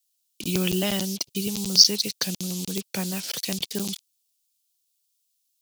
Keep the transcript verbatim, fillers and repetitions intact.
Your Land iri mu zerekanwe muri Pan African Film.